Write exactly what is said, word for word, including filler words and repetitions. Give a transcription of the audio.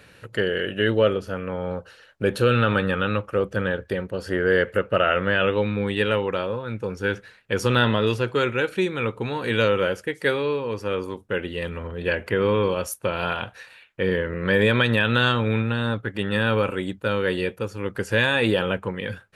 Porque yo igual, o sea, no, de hecho en la mañana no creo tener tiempo así de prepararme algo muy elaborado, entonces eso nada más lo saco del refri y me lo como y la verdad es que quedo, o sea, súper lleno, ya quedo hasta eh, media mañana una pequeña barriguita o galletas o lo que sea y ya en la comida.